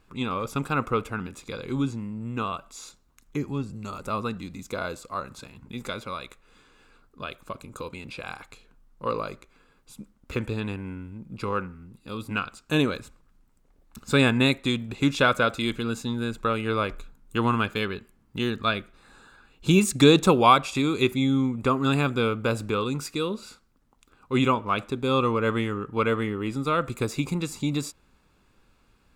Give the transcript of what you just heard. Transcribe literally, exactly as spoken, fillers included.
you know, some kind of pro tournament together. It was nuts. It was nuts. I was like, dude, these guys are insane. These guys are like, like fucking Kobe and Shaq, or like Pimpin and Jordan. It was nuts. Anyways, so yeah, Nick, dude, huge shouts out to you if you're listening to this, bro. You're like, you're one of my favorite. You're like, he's good to watch too if you don't really have the best building skills, or you don't like to build, or whatever your whatever your reasons are, because he can just he just